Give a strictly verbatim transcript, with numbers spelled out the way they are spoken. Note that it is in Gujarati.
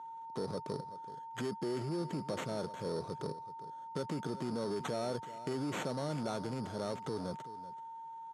હતો, જે પેઢીઓથી પસાર થયો હતો. પ્રતિકૃતિનો વિચાર એવી સમાન લાગણી ધરાવતો નથી.